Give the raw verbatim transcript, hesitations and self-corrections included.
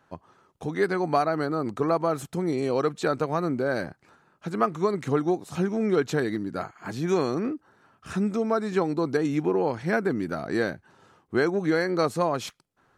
거기에 대고 말하면은 글로벌 소통이 어렵지 않다고 하는데 하지만 그건 결국 설국열차 얘기입니다. 아직은 한두 마디 정도 내 입으로 해야 됩니다. 예. 외국 여행 가서 식,